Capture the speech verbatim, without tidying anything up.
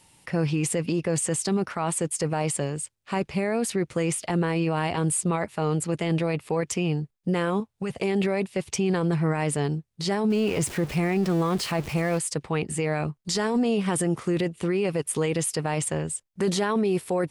Cohesive ecosystem across its devices. Hyperos replaced M I U I on smartphones with Android fourteen. Now, with Android fifteen on the horizon, Xiaomi is preparing to launch Hyperos two point oh. Xiaomi has included three of its latest devices: the Xiaomi four